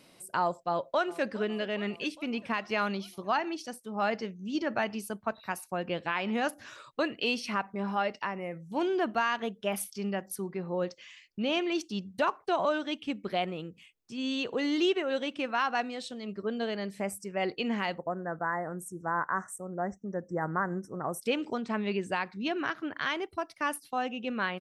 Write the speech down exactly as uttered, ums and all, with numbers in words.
Aufbau und für Gründerinnen. Ich bin die Katja und ich freue mich, dass du heute wieder bei dieser Podcast-Folge reinhörst. Und ich habe mir heute eine wunderbare Gästin dazu geholt, nämlich die Doktor Ulrike Brenning. Die liebe Ulrike war bei mir schon im Gründerinnen-Festival in Heilbronn dabei und sie war, ach, so ein leuchtender Diamant. Und aus dem Grund haben wir gesagt, wir machen eine Podcast-Folge gemeinsam.